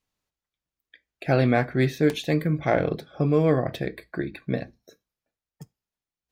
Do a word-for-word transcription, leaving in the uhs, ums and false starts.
Callimack researched and compiled homoerotic Greek myth.